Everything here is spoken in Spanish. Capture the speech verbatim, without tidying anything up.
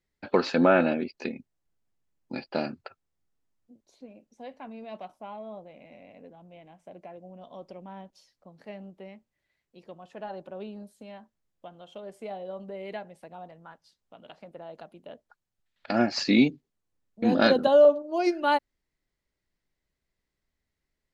por semana, ¿viste? No es tanto. Sí, sabes que a mí me ha pasado de, de también hacer que alguno otro match con gente, y como yo era de provincia, cuando yo decía de dónde era, me sacaban el match, cuando la gente era de capital. Ah, sí, qué Me han malo. tratado muy mal.